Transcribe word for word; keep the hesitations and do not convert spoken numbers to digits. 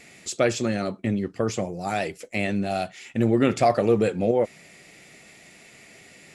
especially in, a, in your personal life. And, uh, and then we're going to talk a little bit more